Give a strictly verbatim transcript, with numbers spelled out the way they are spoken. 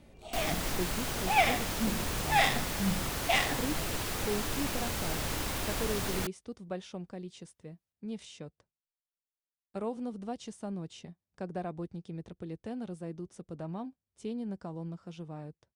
Пауки и тараканы, которые завелись тут в большом количестве, не в счет. Ровно в два часа ночи, когда работники метрополитена разойдутся по домам, тени на колоннах оживают.